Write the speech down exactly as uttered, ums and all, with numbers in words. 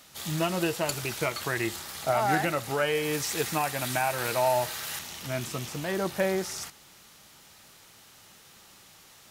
None of this has to be cut pretty. Um, right. You're gonna braise, it's not gonna matter at all. And then some tomato paste.